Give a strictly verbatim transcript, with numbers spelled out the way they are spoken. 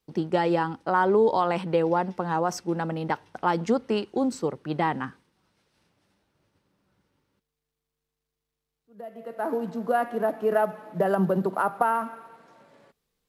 tiga yang lalu oleh Dewan Pengawas guna menindaklanjuti unsur pidana. Sudah diketahui juga kira-kira dalam bentuk apa